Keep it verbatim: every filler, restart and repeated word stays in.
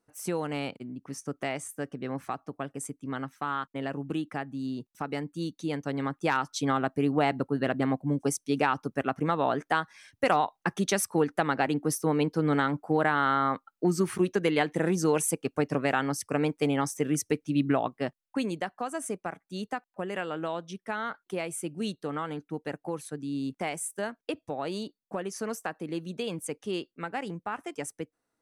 di questo test che abbiamo fatto qualche settimana fa nella rubrica di Fabio Antichi, Antonio Mattiacci, no? La Periweb, dove l'abbiamo comunque spiegato per la prima volta, però a chi ci ascolta magari in questo momento non ha ancora usufruito delle altre risorse che poi troveranno sicuramente nei nostri rispettivi blog. Quindi da cosa sei partita? Qual era la logica che hai seguito, no, nel tuo percorso di test? E poi quali sono state le evidenze che magari in parte ti aspettavi